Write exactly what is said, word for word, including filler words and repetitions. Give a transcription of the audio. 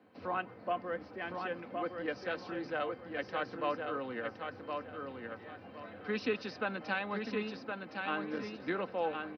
Front bumper extension front bumper with the accessories that I talked about earlier. I talked about earlier. Appreciate you spending time with me. Appreciate you spending time with me. Beautiful.